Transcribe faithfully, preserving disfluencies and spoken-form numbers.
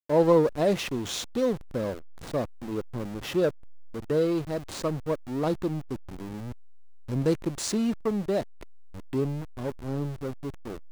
Although ashes still fell softly upon the ship, the day had somewhat lightened the gloom, and they could see from deck the dim outlines of the shore.